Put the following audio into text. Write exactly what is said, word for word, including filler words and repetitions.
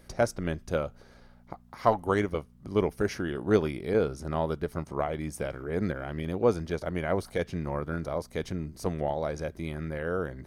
testament to how great of a little fishery it really is and all the different varieties that are in there. I mean, it wasn't just, I mean, I was catching northerns, I was catching some walleyes at the end there, and